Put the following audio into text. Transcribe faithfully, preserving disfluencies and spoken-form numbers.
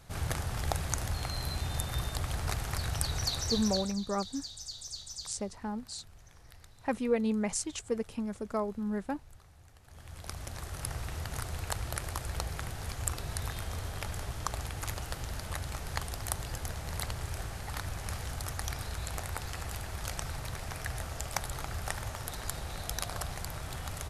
"Good morning, brother," said Hans. "Have you any message for the King of the Golden River?"